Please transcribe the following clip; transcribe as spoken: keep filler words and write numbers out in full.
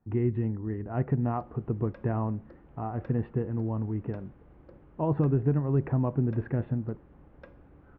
engaging read. I could not put the book down. Uh, I finished it in one weekend. Also, this didn't really come up in the discussion, but